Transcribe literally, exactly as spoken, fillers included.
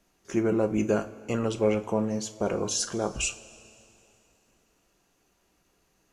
describe la vida en los barracones para los esclavos.